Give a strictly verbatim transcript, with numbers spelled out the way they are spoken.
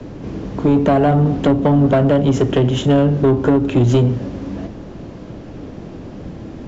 Kuih talam topong pandan is a traditional local cuisine.